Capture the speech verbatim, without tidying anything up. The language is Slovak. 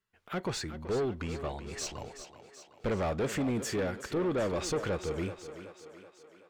Ako si bol býval myslel. Prvá definícia, ktorú dáva Sokratovi,